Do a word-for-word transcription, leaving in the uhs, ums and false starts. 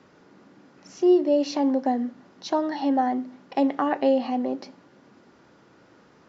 Se Ve Shanmugam, Chong Heman and R A Hamid.